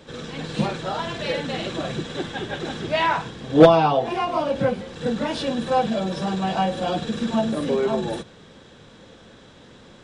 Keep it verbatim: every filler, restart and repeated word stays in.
Yeah. Wow. I have all the pro progression photos on my iPhone. Unbelievable.